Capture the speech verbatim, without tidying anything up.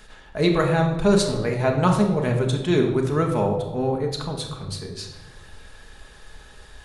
Abraham personally had nothing whatever to do with the revolt or its consequences.